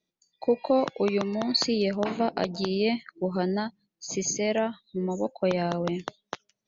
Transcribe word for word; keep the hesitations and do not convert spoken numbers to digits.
kuko uyu munsi yehova agiye guhana sisera mu maboko yawe